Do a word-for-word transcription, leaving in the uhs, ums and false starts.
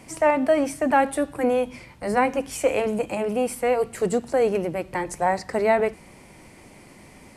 Gençlerde işte daha çok hani özellikle kişi evli, evliyse o çocukla ilgili beklentiler, kariyer beklentiler